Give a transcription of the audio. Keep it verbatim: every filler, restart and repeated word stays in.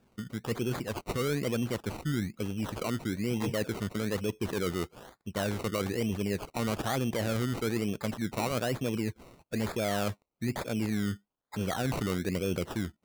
die Charakteristik auf Können, aber nicht auf Gefühl, also wie es sich anfühlt, ne, wie weit du schon von irgendwas weg bist oder so. Und da ist es, glaube ich, ähnlich, wenn du jetzt auch natal hinterher hüpfst, dann kannst du die Power erreichen, aber die, dann ist ja nichts an diesem, an dieser Einfühlung generell dazu.